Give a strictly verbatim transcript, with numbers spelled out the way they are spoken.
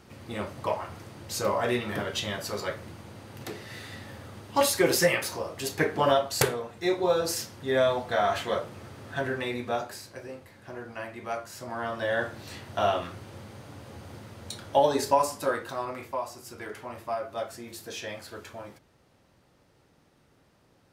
you know, gone. So I didn't even have a chance. So I was like, I'll just go to Sam's Club. Just pick one up. So it was, you know, gosh, what, one hundred eighty bucks, I think, one hundred ninety bucks, somewhere around there. Um, all these faucets are economy faucets, so they were twenty-five bucks each. The shanks were twenty.